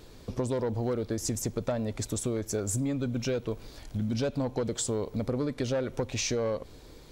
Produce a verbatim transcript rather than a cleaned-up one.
Прозоро обговорювати всі ці питання, які стосуються змін до бюджету, до бюджетного кодексу. На превеликий жаль, поки що